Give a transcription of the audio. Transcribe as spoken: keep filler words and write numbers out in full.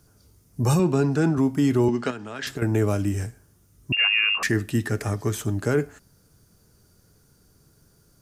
भवबंधन रूपी रोग का नाश करने वाली है। शिव की कथा को सुनकर